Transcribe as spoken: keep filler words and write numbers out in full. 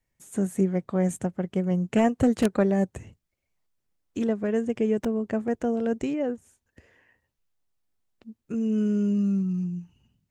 Eso sí me cuesta porque me encanta el chocolate. Y lo peor es de que yo tomo café todos los días. Mm,